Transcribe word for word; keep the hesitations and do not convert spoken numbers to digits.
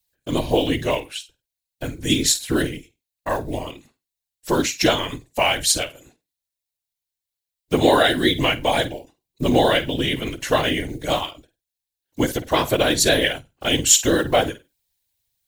and the Holy Ghost, and these three are one. First John five seven. The more I read my Bible, the more I believe in the triune God. With the prophet Isaiah, I am stirred by the